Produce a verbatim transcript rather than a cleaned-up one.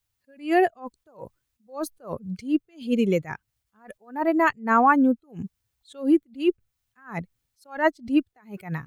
ᱦᱟᱹᱨᱭᱟᱹᱲ ᱚᱠᱛᱚ ᱵᱚᱥ ᱫᱚ ᱰᱷᱤᱯ ᱮ ᱦᱤᱨᱤ ᱞᱮᱫᱟ ᱟᱨ ᱚᱱᱟ ᱨᱮᱱᱟᱜ ᱱᱟᱣᱟ ᱧᱩᱛᱩᱢ ᱥᱚᱦᱤᱫᱽ ᱰᱷᱤᱯ ᱟᱨ ᱥᱣᱟᱨᱟᱡᱽ ᱰᱷᱤᱯ ᱛᱟᱦᱮᱸ ᱠᱟᱱᱟ ᱾